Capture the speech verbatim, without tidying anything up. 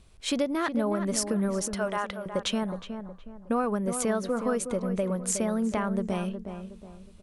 She did not know when the schooner was towed out into the channel, nor when the sails were hoisted and they went sailing down the bay.